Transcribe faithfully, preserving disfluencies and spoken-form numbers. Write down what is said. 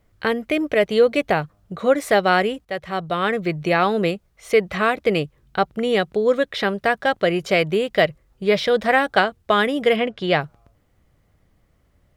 अंतिम प्रतियोगिता, घुड़सवारी तथा बाण विद्याओं में, सिद्धार्थ ने, अपनी अपूर्व क्षमता का परिचय देकर, यशोधरा का पाणिग्रहण किया